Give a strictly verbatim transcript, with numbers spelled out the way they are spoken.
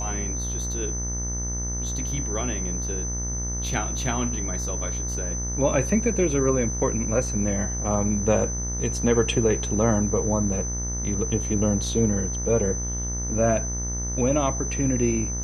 lines just to just to keep running and to ch- challenging myself, I should say. Well, I think that there's a really important lesson there, um, that it's never too late to learn, but one that you, if you learn sooner, it's better. That when opportunity